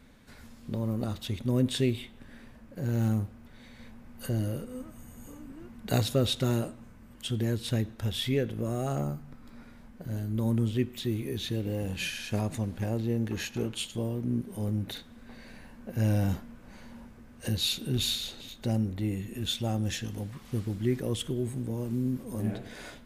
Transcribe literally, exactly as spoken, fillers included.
neunundachtzig, neunzig. Äh, äh, das, was da zu der Zeit passiert war, äh, neunundsiebzig ist ja der Schah von Persien gestürzt worden und äh, es ist dann die Islamische Republik ausgerufen worden und ja.